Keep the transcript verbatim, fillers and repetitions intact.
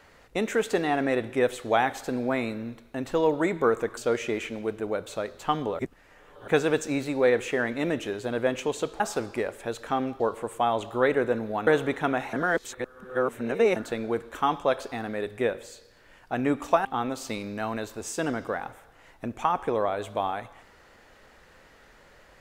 Interest in animated GIFs waxed and waned until a rebirth association with the website Tumblr. Because of its easy way of sharing images, an eventual support of GIF has come for files greater than one. There has become a hammer with complex animated GIFs, a new class on the scene known as the cinemagraph, and popularized by